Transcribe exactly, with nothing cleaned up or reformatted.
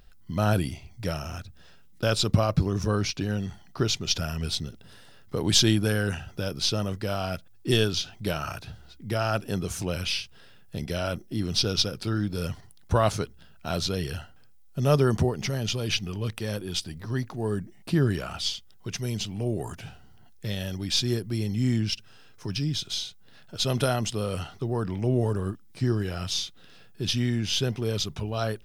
Mighty God. That's a popular verse during Christmas time, isn't it? But we see there that the Son of God is God, God in the flesh. And God even says that through the prophet Isaiah. Another important translation to look at is the Greek word Kyrios, which means Lord. And we see it being used for Jesus. Sometimes the, the word Lord or Kyrios is used simply as a polite